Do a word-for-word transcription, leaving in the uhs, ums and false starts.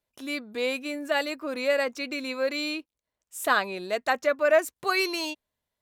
कितली बेगीन जाली कुरियराची डिलिव्हरी. सांगिल्लें ताचेपरस पयलीं!